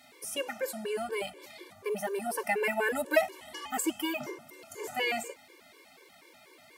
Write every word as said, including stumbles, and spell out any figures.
siempre presumido de, de mis amigos acá en May Guadalupe. Así que este es